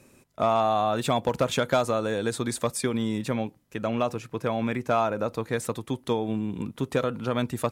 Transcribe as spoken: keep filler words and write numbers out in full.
a, diciamo, a portarci a casa le, le soddisfazioni, diciamo, che da un lato ci potevamo meritare, dato che è stato tutto un, tutti arrangiamenti fatti